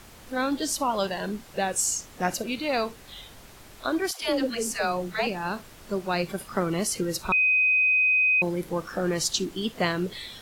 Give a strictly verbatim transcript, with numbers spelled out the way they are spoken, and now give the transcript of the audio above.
Don't just swallow them. That's that's what you do. Understandably so, Rhea, the wife of Cronus, who is possible only for Cronus to eat them,